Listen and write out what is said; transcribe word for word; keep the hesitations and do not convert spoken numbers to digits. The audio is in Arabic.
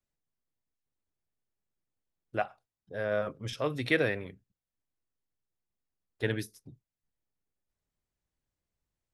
لا، آه مش قصدي كده يعني. كانوا بيست...